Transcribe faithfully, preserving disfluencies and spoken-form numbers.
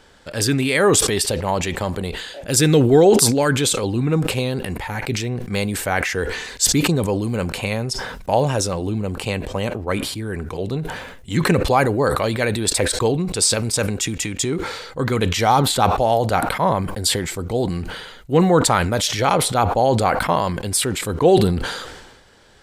as in the aerospace technology company, as in the world's largest aluminum can and packaging manufacturer. Speaking of aluminum cans, Ball has an aluminum can plant right here in Golden. You can apply to work. All you got to do is text Golden to seven seven two two two or go to jobs dot ball dot com and search for Golden. One more time, that's jobs dot ball dot com and search for Golden.